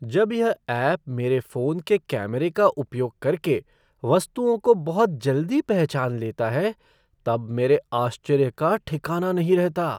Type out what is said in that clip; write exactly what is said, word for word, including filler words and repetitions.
जब यह ऐप मेरे फ़ोन के कैमरे का उपयोग करके वस्तुओं को बहुत जल्दी पहचान लेता है तब मेरे आश्चर्य का ठिकाना नहीं रहता।